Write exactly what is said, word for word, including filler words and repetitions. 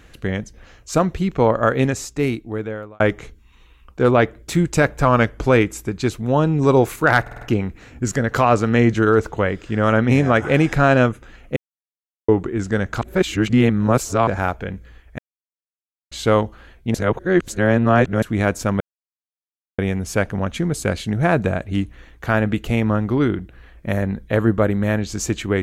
experience. Some people are in a state where they're like, they're like two tectonic plates that just one little fracking is going to cause a major earthquake. You know what I mean? Yeah. Like any kind of is going to cause fissures. It must happen. So, you know, we had somebody in the second Wachuma session who had that. He kind of became unglued, and everybody managed the situation